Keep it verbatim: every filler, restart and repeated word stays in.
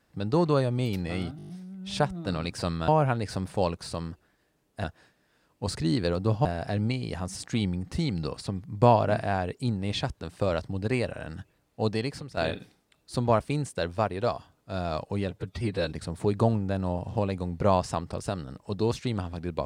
Men då och då är jag med inne i chatten och liksom har han liksom folk som äh, och skriver, och då har, är med i hans streamingteam då som bara är inne i chatten för att moderera den. Och det är liksom så här som bara finns där varje dag uh, och hjälper till att liksom få igång den och hålla igång bra samtalsämnen. Och då streamar han faktiskt bara